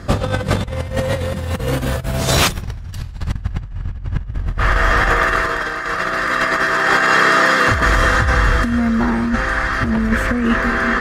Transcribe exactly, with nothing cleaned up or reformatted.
You're mine, and you're free.